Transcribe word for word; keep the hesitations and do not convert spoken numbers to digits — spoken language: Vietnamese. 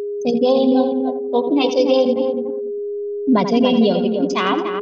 Chơi game không? Cô không hay chơi game. Mà chơi game nhiều thì cũng chán.